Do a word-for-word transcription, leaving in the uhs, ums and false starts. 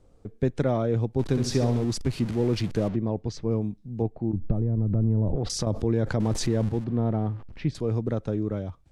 Petra a jeho potenciálne úspechy dôležité, aby mal po svojom boku Taliana Daniela Ossa, Poliaka Macieja Bodnara či svojho brata Juraja?